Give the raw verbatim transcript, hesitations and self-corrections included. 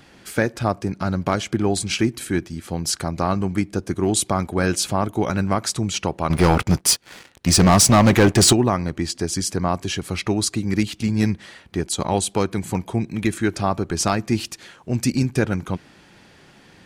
Fed hat in einem beispiellosen Schritt für die von Skandalen umwitterte Großbank Wells Fargo einen Wachstumsstopp angeordnet. Diese Maßnahme gelte so lange, bis der systematische Verstoß gegen Richtlinien, der zur Ausbeutung von Kunden geführt habe, beseitigt und die internen Kon-